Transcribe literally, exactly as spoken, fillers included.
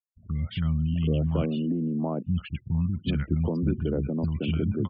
croasa în linii mari, nu știu conducerea, că nu se înțelege